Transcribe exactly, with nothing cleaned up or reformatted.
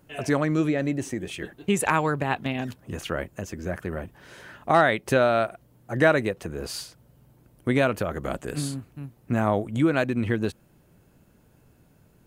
That's the only movie I need to see this year. He's our Batman. That's right. That's exactly right. All right. Uh, I got to get to this. We got to talk about this. Mm-hmm. Now, you and I didn't hear this